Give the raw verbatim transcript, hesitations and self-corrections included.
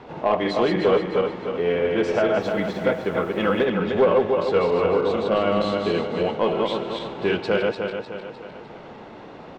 obviously, but uh, this has to be detective of internet as well, so uh, sometimes it won't others to detect.